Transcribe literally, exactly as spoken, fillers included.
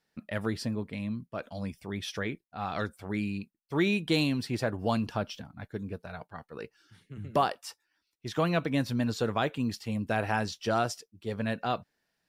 every single game, but only three straight, uh, or three three games he's had one touchdown. I couldn't get that out properly. But he's going up against a Minnesota Vikings team that has just given it up.